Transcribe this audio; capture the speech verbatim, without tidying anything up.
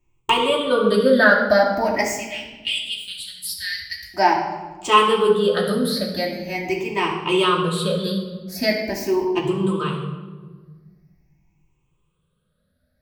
Thailand ꯂꯣꯝꯗꯒꯤ ꯂꯥꯛꯄ ꯄꯣꯠ ꯑꯁꯤꯅ ꯑꯩꯒꯤ ꯐꯦꯁꯟ ꯁ꯭ꯇꯥꯏꯜ ꯑꯗꯨꯒ ꯆꯥꯅꯕꯒꯤ ꯑꯗꯨꯝ ꯁꯦꯀꯦꯟ ꯍꯦꯟꯗꯒꯤꯅ ꯑꯌꯥꯝꯕ ꯁꯦꯠꯂꯤ, ꯁꯦꯠꯄꯁꯨ ꯑꯗꯨꯝ ꯅꯨꯡꯉꯥꯏ꯫